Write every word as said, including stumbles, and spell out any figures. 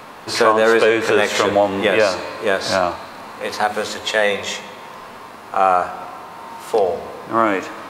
so there is a connection from one. Yes, yeah. yes. Yeah. It happens to change uh, form. Right.